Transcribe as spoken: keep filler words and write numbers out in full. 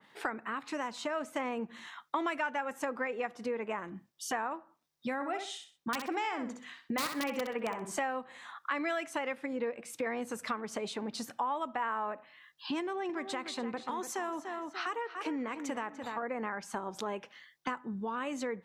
from after that show saying, oh my God, that was so great. You have to do it again. So your wish, my command. Matt and I did it again. So I'm really excited for you to experience this conversation, which is all about handling rejection, rejection but, also but also how to how connect to that, to that part in ourselves, like that wiser,